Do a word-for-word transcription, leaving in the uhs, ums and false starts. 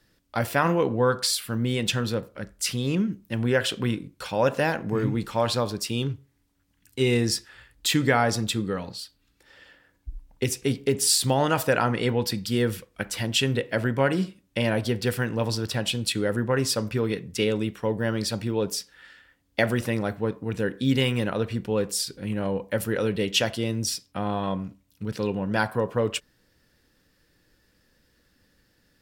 I found what works for me in terms of a team, and we actually, we call it that, where mm-hmm. we call ourselves a team, is two guys and two girls. It's it, it's small enough that I'm able to give attention to everybody, and I give different levels of attention to everybody. Some people get daily programming. Some people it's everything, like what, what they're eating, and other people it's, you know, every other day check-ins um, with a little more macro approach.